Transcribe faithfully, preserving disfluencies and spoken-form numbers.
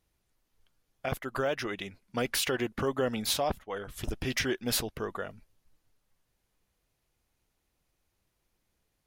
After graduating, Mike started programming software for the Patriot missile program.